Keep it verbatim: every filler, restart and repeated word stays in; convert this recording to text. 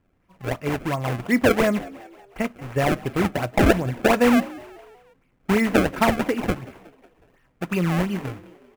A S U Online degree program. Text ZAP to three five five one seven. Here's the conversation with the amazing